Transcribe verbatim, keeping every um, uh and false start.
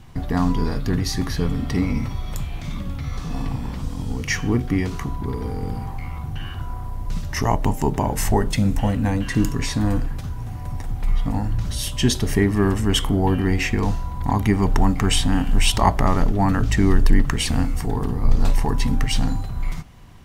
down to that thirty-six seventeen, uh, which would be a uh, drop of about fourteen point nine two percent. So it's just a favor of risk-reward ratio. I'll give up one percent or stop out at one or two or three percent for uh, that fourteen percent.